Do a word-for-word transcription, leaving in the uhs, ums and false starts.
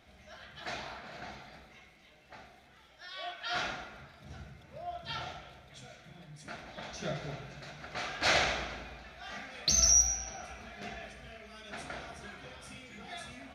Check one.